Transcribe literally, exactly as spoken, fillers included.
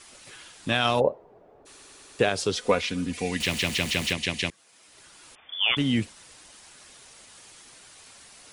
Now, to ask this question before we jump, jump, jump, jump, jump, jump, jump. How do you